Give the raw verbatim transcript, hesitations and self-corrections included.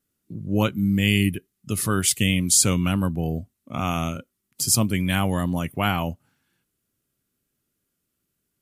what made the first game so memorable uh, to something now where I'm like, wow,